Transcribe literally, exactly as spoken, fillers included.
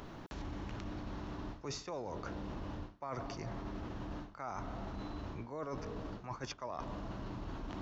Поселок Парки К. Город Махачкала.